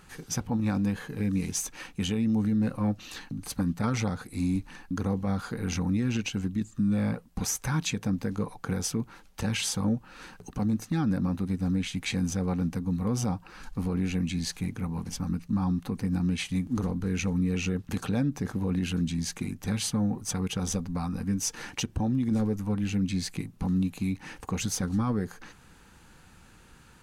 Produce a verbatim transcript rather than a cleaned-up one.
zapomnianych miejsc. Jeżeli mówimy o cmentarzach i grobach żołnierzy, czy wybitne postacie tamtego okresu też są upamiętniane. Mam tutaj na myśli księdza Walentego Mroza w Woli Rzędzińskiej grobowiec. Mamy, mam tutaj na myśli groby żołnierzy wyklętych w Woli Rzędzińskiej. Też są cały czas zadbane. Więc czy pomnik nawet w Woli Rzędzińskiej, pomniki w Koszycach Małych,